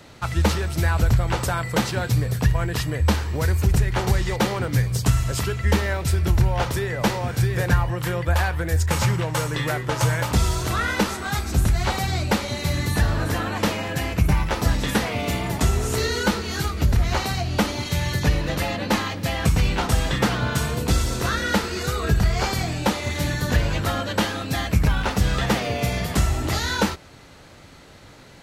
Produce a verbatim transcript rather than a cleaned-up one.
Your jibs now, there come a time for judgment, punishment. What if we take away your ornaments and strip you down to the raw deal? Raw deal. Then I'll reveal the evidence, cause you don't really represent. Watch what you say, yeah. Someone's gonna hear exactly what you said. Soon you'll be paying. Living in a nightmare, be nowhere to run. While you were laying, praying for the doom that's coming to a head. No.